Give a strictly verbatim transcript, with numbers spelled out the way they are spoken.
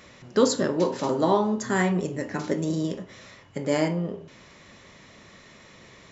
those who have worked for a long time in the company and then